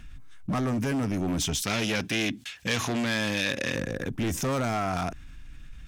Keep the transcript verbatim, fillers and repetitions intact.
μάλλον δεν οδηγούμε σωστά, γιατί έχουμε πληθώρα